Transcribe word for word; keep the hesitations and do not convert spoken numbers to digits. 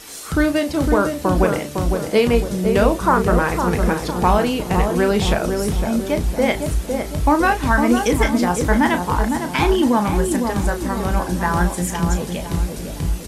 proven to proven work for to women. Work for women. They make they no, make compromise no compromise when it comes to quality, and it really shows. Really shows. And get this, Hormone Harmony Hormone isn't Harmony just for menopause. menopause. Any woman with symptoms of hormonal imbalances can take it.